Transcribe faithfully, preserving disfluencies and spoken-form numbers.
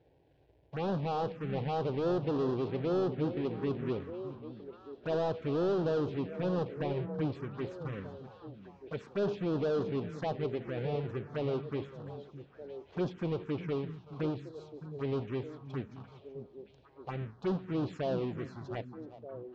My heart in the heart of all believers of all people of good will go out to all those who cannot find peace at this time, especially those who have suffered at the hands of fellow Christians, Christian officials, priests, religious teachers. I'm deeply sorry this has happened.